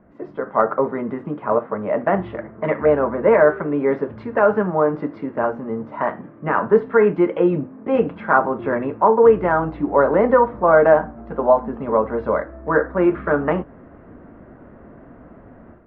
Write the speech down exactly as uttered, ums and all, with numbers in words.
sister park over in Disney California Adventure, and it ran over there from the years of two thousand one to two thousand ten. Now, this parade did a big travel journey all the way down to Orlando, Florida, to the Walt Disney World Resort, where it played from nineteen